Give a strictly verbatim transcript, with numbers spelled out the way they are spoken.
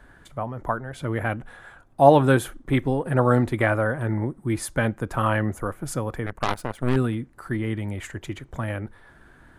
development partner. So we had all of those people in a room together, and we spent the time through a facilitated process really creating a strategic plan